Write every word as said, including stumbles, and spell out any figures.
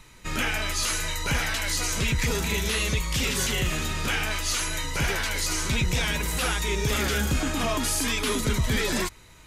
Bash, bash, we cooking in the kitchen. Bash, bash, we got it flocking, nigga. Hawks, seagulls, and pigeons.